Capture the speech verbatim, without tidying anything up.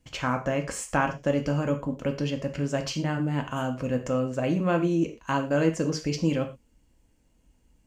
začátek, start tady toho roku, protože teprve začínáme a bude to zajímavý a velice úspěšný rok.